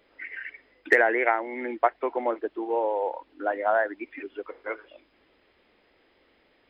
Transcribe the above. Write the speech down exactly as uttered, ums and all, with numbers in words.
de la Liga, un impacto como el que tuvo la llegada de Vinicius. Yo creo que